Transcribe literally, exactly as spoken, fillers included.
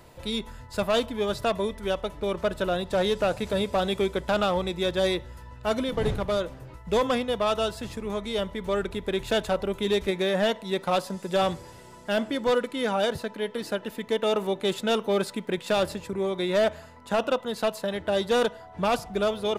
कि सफाई की व्यवस्था बहुत व्यापक तौर पर चलानी चाहिए ताकि कहीं पानी को इकट्ठा ना होने दिया जाए। अगली बड़ी खबर, दो महीने बाद आज से शुरू होगी एमपी बोर्ड की परीक्षा, छात्रों के लिए किए गए हैं ये खास इंतजाम। एमपी बोर्ड की हायर सेकेंडरी सर्टिफिकेट और वोकेशनल कोर्स की परीक्षा आज से शुरू हो गई है। छात्र अपने साथ सैनिटाइजर, मास्क, ग्लव्स और